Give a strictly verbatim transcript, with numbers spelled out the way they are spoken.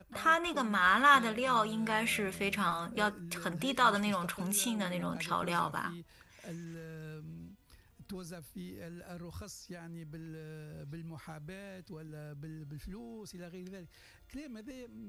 它那个麻辣的料应该是非常要很地道的那种重庆的那种调料吧。توزع في الرخص يعني بالمحاباة ولا بالفلوس إلى غير ذلك. كلام هذا